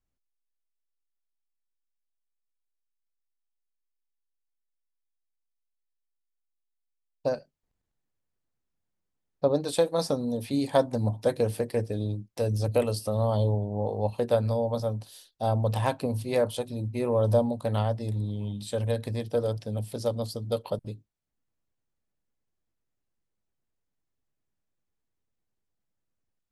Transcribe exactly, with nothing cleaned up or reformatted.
ط- طب انت شايف مثلا ان في حد محتكر فكرة الت- الذكاء الاصطناعي و- واخدها ان هو مثلا آه، متحكم فيها بشكل كبير، ولا ده ممكن عادي الشركات كتير تقدر تنفذها بنفس الدقة دي؟